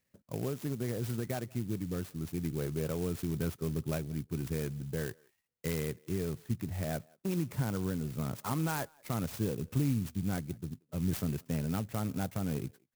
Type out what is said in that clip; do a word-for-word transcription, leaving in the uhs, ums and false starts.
I want to see what they got. Since they got to keep Whitney Merciless anyway, man. I want to see what that's going to look like when he put his head in the dirt. And if he could have any kind of renaissance. I'm not trying to sell it. Please do not get the, a misunderstanding. I'm trying not trying to